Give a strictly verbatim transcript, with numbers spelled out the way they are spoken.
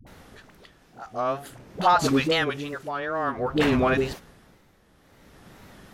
of possibly damaging your firearm or getting one of these